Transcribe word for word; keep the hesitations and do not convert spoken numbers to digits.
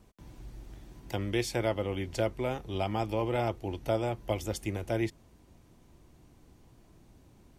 També serà valoritzable la mà d'obra aportada pels destinataris